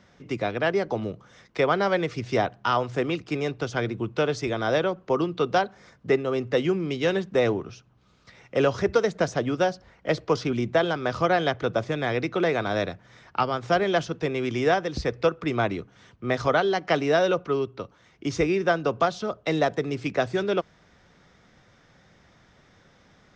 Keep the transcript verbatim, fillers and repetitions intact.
política agraria común, que van a beneficiar a once mil quinientos agricultores y ganaderos por un total de noventa y un millones de euros. El objeto de estas ayudas es posibilitar las mejoras en las explotaciones agrícolas y ganaderas, avanzar en la sostenibilidad del sector primario, mejorar la calidad de los productos y seguir dando paso en la tecnificación de los